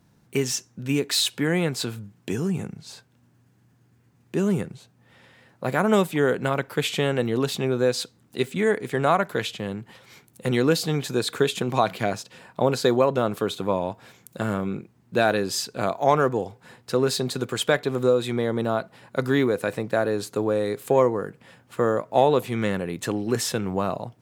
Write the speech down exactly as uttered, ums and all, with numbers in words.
is the experience of billions. Billions. Like, I don't know if you're not a Christian and you're listening to this. If you're if you're not a Christian and you're listening to this Christian podcast, I want to say well done, first of all. Um, that is uh, honorable to listen to the perspective of those you may or may not agree with. I think that is the way forward for all of humanity, to listen well.